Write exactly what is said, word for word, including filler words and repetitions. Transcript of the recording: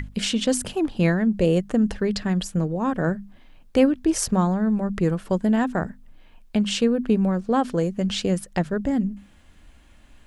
If she just came here and bathed them three times in the water, they would be smaller and more beautiful than ever, and she would be more lovely than she has ever been.